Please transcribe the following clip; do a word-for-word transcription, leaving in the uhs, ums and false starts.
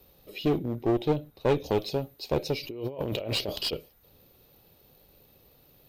vier U-Boote, drei Kreuzer, zwei Zerstörer und ein Schlachtschiff.